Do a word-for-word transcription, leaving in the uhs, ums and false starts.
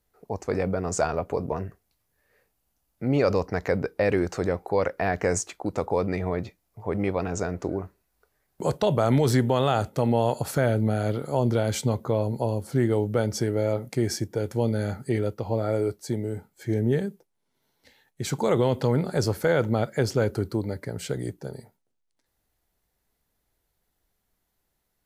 ott vagy ebben az állapotban. Mi adott neked erőt, hogy akkor elkezdj kutakodni, hogy, hogy mi van ezen túl? A Tabán moziban láttam a, a Feldmár Andrásnak a, a Frigauf Bencével készített Van-e élet a halál előtt című filmjét, és akkor arra gondoltam, hogy na, ez a Feldmár, ez lehet, hogy tud nekem segíteni.